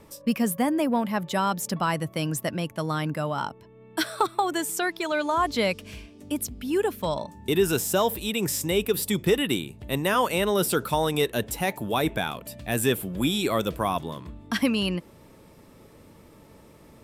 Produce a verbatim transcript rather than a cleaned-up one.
because then they won't have jobs to buy the things that make the line go up. Oh, the circular logic. It's beautiful. It is a self-eating snake of stupidity, and now analysts are calling it a tech wipeout, as if we are the problem. I mean,